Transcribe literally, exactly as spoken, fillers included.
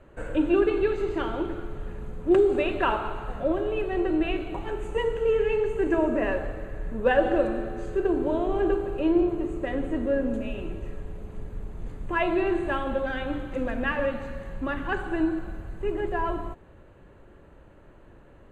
including you, Shashank, who wake up only when the maid constantly rings the doorbell. Welcome to the world of indispensable maid. Five years down the line in my marriage, my husband figured out